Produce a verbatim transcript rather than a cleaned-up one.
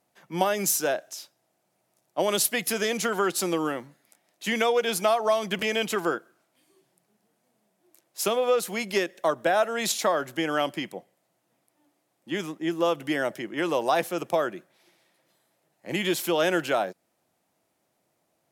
mindset. I want to speak to the introverts in the room. Do you know it is not wrong to be an introvert? Some of us, we get our batteries charged being around people. You, you love to be around people. You're the life of the party. And you just feel energized.